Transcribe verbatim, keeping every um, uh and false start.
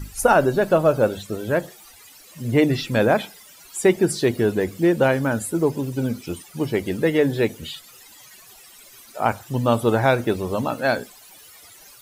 Sadece kafa karıştıracak gelişmeler. sekiz çekirdekli Dimensity dokuz bin üç yüz bu şekilde gelecekmiş. Artık bundan sonra herkes o zaman yani